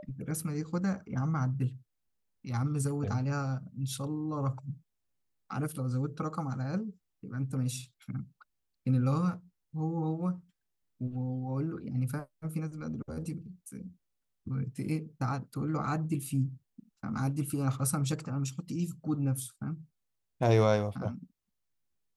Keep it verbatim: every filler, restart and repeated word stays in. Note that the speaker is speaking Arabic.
الرسمة دي خدها يا عم، عدلها يا عم، زود فاهم؟ عليها إن شاء الله رقم. عارف لو زودت رقم على الأقل يبقى أنت ماشي، فاهم؟ لكن اللي هو هو هو وأقول له يعني، فاهم؟ في ناس بقى دلوقتي بت بت- إيه تع- تقول له عدل فيه، فاهم؟ عدل فيه، أنا خلاص أنا مش هكتب، أنا مش هحط إيدي في الكود نفسه، فاهم؟ ايوه ايوه فاهم.